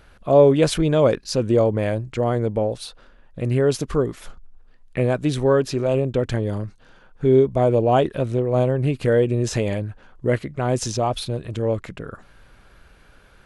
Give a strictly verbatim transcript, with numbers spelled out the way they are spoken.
"Oh, yes, we know it," said the old man, drawing the bolts, "and here is the proof." And at these words he let in D'Artagnan, who, by the light of the lantern he carried in his hand, recognized his obstinate interlocutor.